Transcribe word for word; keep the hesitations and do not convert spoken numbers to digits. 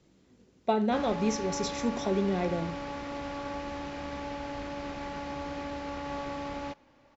but none of this was his true calling 来的